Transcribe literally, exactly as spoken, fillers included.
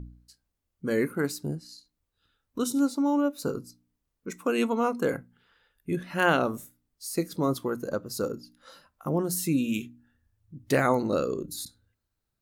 Merry Christmas. Listen to some old episodes. There's plenty of them out there. You have six months worth of episodes. I want to see downloads.